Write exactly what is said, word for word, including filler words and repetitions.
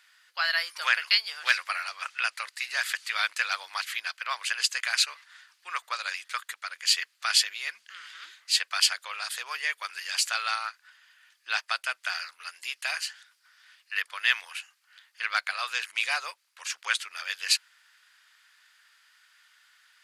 cuadraditos bueno, pequeños. Bueno, para la, la tortilla efectivamente la hago más fina, pero vamos, en este caso, unos cuadraditos que para que se pase bien, uh-huh. se pasa con la cebolla y cuando ya están la, las patatas blanditas, le ponemos el bacalao desmigado, por supuesto una vez des